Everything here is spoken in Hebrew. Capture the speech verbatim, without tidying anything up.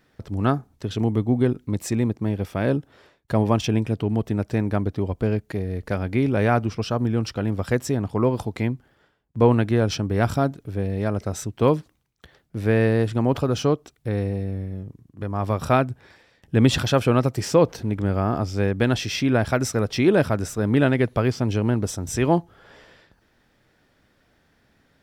התמונה, תרשמו בגוגל, מצילים את מאיר רפאל, כמובן שלינק לתרומות תינתן גם בתיאור הפרק כרגיל, היעד הוא שלושה מיליון שקלים וחצי, אנחנו לא רחוקים, בואו נגיע לשם ביחד, ויאללה תעשו טוב, ויש גם עוד חדשות, אה, במעבר חד, למי שחשב שעונת הטיסות נגמרה, אז אה, בין השישי ל-אחד עשר לתשיעי ל-אחד עשרה, מילה נגד פריס סן ז'רמן בסן סירו,